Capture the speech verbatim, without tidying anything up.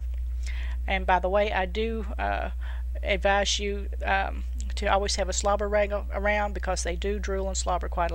And by the way, I do uh, advise you um, to always have a slobber rag around, because they do drool and slobber quite a